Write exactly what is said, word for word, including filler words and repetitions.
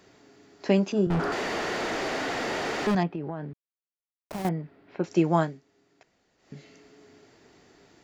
twenty, ninety-one, ten, fifty-one.